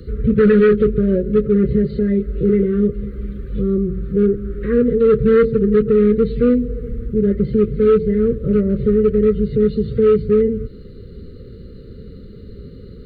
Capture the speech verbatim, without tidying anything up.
People who work at the nuclear test site in and out. Um, we're adamantly opposed to the nuclear industry. We'd like to see it phased out, other alternative energy sources phased in.